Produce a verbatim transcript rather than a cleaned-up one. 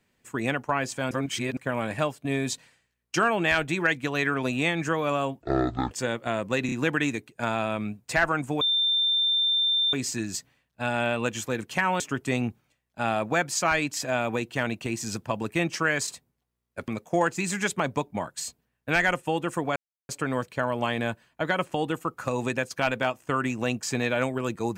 Free Enterprise Foundation, Carolina Health News. Journal Now, deregulator Leandro, uh, that's, uh, uh, Lady Liberty, the um, Tavern Voices, uh, legislative calendar, restricting uh, websites, uh, Wake County cases of public interest from the courts. These are just my bookmarks. And I got a folder for Western North Carolina. I've got a folder for COVID that's got about thirty links in it. I don't really go